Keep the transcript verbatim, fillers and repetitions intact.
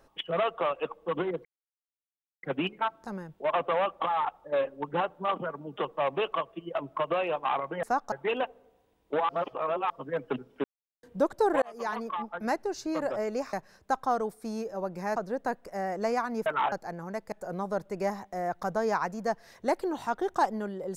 شراكه اقتصاديه كبيره. تمام. واتوقع وجهات نظر متطابقه في القضايا العربيه العادله ومساله القضيه الفلسطينيه. دكتور، يعني ما تشير ليه تقارب في وجهات حضرتك لا يعني فقط ان هناك نظر تجاه قضايا عديده، لكن الحقيقه انه